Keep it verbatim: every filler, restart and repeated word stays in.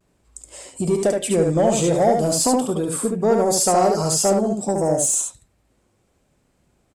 Il est actuellement gérant d'un centre de football en salle à Salon-de-Provence.